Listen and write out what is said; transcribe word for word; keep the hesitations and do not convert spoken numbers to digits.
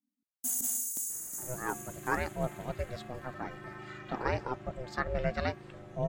आपको दिखा रहे हैं और बहुत ही डिस्काउंट का प्राइस है। तो आए आपको इंस्टार्ट में ले चले और